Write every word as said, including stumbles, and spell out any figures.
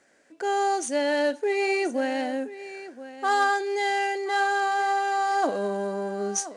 goes everywhere on their nose.